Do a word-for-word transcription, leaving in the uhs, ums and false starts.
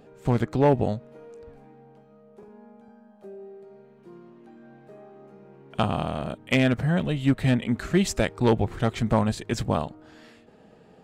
for the global uh, and apparently you can increase that global production bonus as well.